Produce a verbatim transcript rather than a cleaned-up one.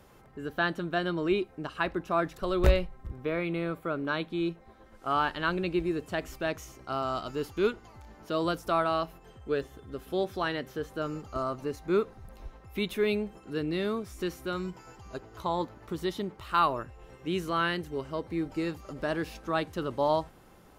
is the Phantom Venom Elite in the Hypercharged colorway. Very new from Nike. Uh, and I'm going to give you the tech specs uh, of this boot. So let's start off with the full Flyknit system of this boot, featuring the new system uh, called Precision Power. These lines will help you give a better strike to the ball.